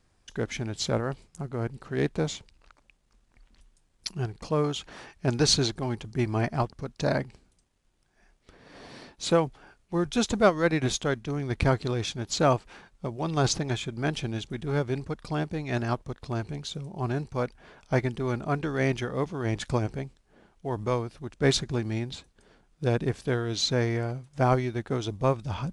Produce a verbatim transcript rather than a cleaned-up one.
description, et cetera. I'll go ahead and create this and close, and this is going to be my output tag. So we're just about ready to start doing the calculation itself. Uh, one last thing I should mention is we do have input clamping and output clamping. So on input, I can do an under range or over range clamping, or both, which basically means that if there is a uh, value that goes above the